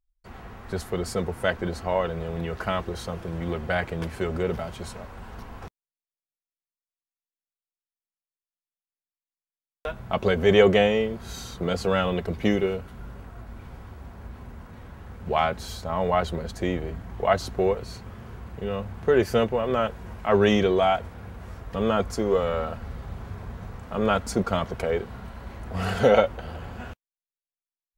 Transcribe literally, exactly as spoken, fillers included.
Just for the simple fact that it's hard, and then when you accomplish something, you look back and you feel good about yourself. I play video games, mess around on the computer, watch, I don't watch much T V, watch sports, you know, pretty simple. I'm not, I read a lot. I'm not too, uh, I'm not too complicated.